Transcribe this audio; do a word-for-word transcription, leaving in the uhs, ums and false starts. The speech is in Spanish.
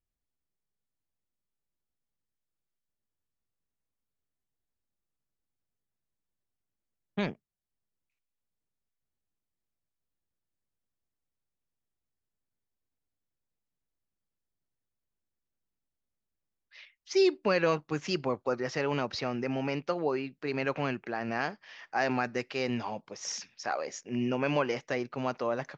Hmm. Sí, pero pues sí, pues podría ser una opción. De momento voy primero con el plan A, además de que no, pues, sabes, no me molesta ir como a todas las